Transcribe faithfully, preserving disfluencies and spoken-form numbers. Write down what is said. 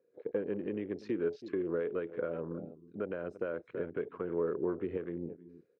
and, and you can see this too, right? Like um, the NASDAQ and Bitcoin were, were behaving